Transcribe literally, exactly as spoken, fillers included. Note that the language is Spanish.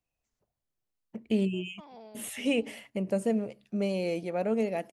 Y sí, Oh, entonces me, me llevaron el gatito